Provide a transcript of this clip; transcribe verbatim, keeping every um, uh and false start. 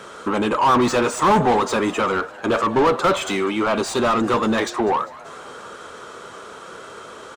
Prevented armies had to throw bullets at each other, and if a bullet touched you, you had to sit out until the next war.